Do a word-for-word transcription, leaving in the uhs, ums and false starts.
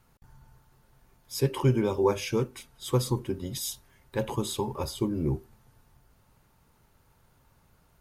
sept rue de la Roichotte, soixante-dix, quatre cents à Saulnot